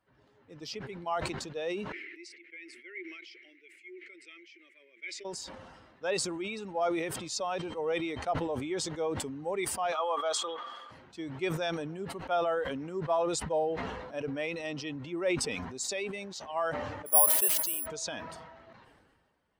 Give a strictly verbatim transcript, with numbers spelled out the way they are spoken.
In the shipping market today, this depends very much on the fuel consumption of our vessels. That is the reason why we have decided already a couple of years ago to modify our vessel to give them a new propeller, a new bulbous bow and a main engine derating. The savings are about fifteen percent.